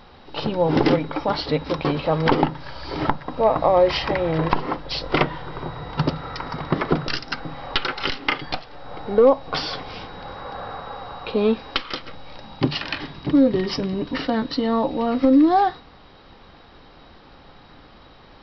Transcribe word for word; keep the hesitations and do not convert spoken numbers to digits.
key one very classic for key camera, but I changed locks key. We'll do some fancy artwork on there.